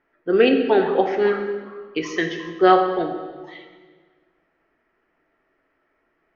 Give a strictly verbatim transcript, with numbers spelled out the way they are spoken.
The main pump, often a centrifugal pump,